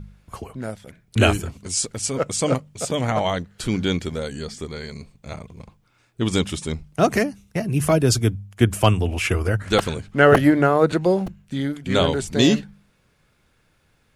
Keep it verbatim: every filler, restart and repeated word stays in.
clue. Nothing. Nothing. It's, it's, it's, some, somehow I tuned into that yesterday, and I don't know. It was interesting. Okay. Yeah, Nephi does a good, good, fun little show there. Definitely. Now, are you knowledgeable? Do you, do you no, understand? Me?